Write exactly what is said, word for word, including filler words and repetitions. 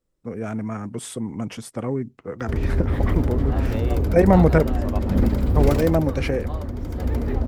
يعني ما بص مانشستراوي غبي بقول له لا جاي دايما متابع. متفائل بصراحة يعني. هو دايما متشائم. اه بس